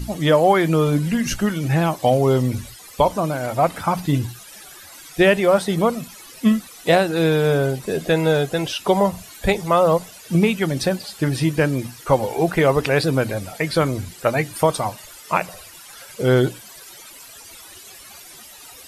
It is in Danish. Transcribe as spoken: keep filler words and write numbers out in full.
Vi er over i noget lys gylden her, og øhm, boblerne er ret kraftige. Det er de også i munden. Mm. Ja, øh, den, øh, den skummer pænt meget op. Medium intens, det vil sige, at den kommer okay op af glasset, men den er ikke sådan, den er ikke for travlt. Nej. Øh,